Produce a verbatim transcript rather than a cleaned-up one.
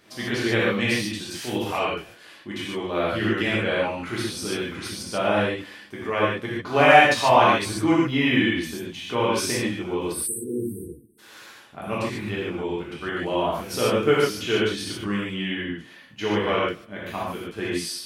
because we have a message that's full of hope, which we'll uh, hear again about on Christmas Eve and Christmas Day. The great, the glad tidings, the good news that God has sent into the world, uh, not to condemn the world, but to bring life. And so the purpose of the church is to bring you joy, hope, comfort, peace,